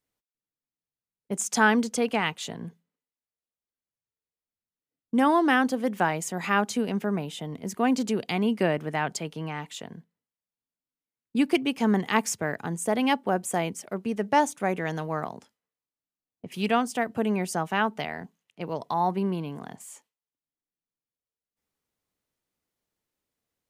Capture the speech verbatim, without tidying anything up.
It's time to take action. No amount of advice or how-to information is going to do any good without taking action. You could become an expert on setting up websites or be the best writer in the world. If you don't start putting yourself out there, it will all be meaningless.